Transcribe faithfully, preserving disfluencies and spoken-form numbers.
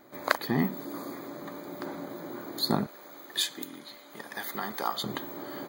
Okay. So it should be yeah, F nine thousand.